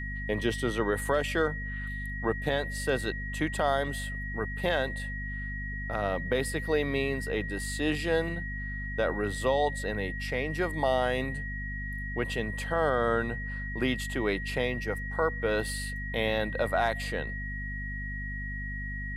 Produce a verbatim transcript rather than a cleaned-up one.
And just as a refresher, repent says it two times. Repent uh, basically means a decision that results in a change of mind, which in turn leads to a change of purpose and of action.